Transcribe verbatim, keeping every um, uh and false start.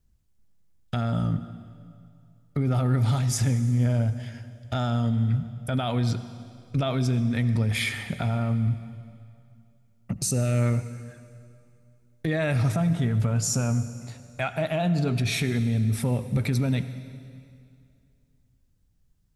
um, without revising. Yeah, um, and that was that was in English. Um, so yeah, well, thank you, but um, it, it ended up just shooting me in the foot, because when it